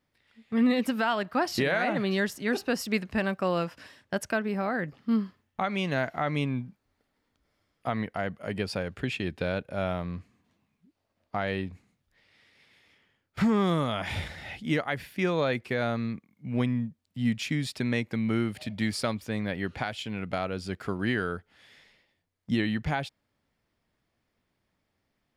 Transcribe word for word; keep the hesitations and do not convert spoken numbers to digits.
I mean, it's a valid question, yeah. right? I mean, you're you're supposed to be the pinnacle of, that's got to be hard. Hmm. I mean, I, I mean, I mean, I, I guess I appreciate that. Um, I, you know, I feel like um, when you choose to make the move to do something that you're passionate about as a career, you know, you're passionate.